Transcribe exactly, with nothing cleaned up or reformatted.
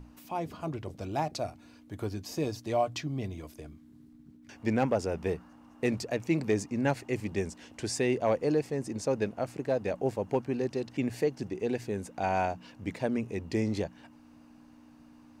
five hundred of the latter because it says there are too many of them. The numbers are there. And I think there's enough evidence to say our elephants in Southern Africa, they are overpopulated. In fact, the elephants are becoming a danger.